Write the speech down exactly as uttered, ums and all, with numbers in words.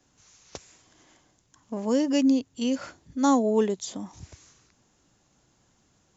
выгони их на улицу